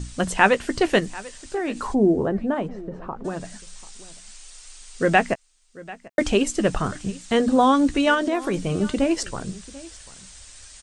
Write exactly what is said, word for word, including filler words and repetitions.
Let's have it for Tiffin. Very cool and nice this hot weather. Rebecca. Rebecca tasted a pine and longed beyond everything to taste one.